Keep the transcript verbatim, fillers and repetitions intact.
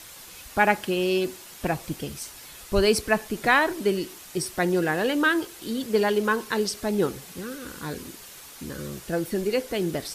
para que practiquéis. Podéis practicar del español al alemán y del alemán al español, ¿ya? Una traducción directa e inversa.